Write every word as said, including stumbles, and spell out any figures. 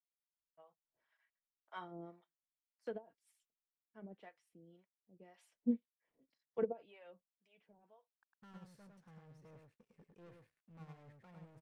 Oh, um, so that's how much I've seen, I guess. What about you? Do you travel? Um, sometimes if if my friends